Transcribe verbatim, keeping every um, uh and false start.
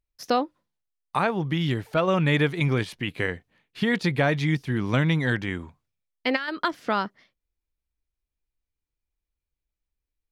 sto? I will be your fellow native English speaker, here to guide you through learning Urdu. And I'm Afra.